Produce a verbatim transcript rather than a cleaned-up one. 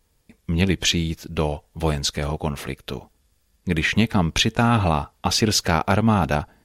měli přijít do vojenského konfliktu. Když někam přitáhla asyrská armáda,